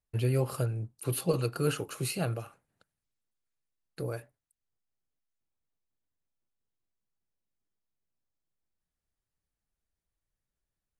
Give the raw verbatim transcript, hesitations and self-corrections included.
感觉有很不错的歌手出现吧。对，